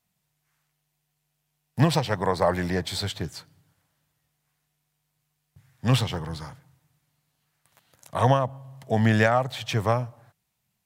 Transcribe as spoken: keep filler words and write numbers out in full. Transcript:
Nu sunt așa grozav, Lilie, ce să știți. Nu sunt așa grozav. Acum, un miliard și ceva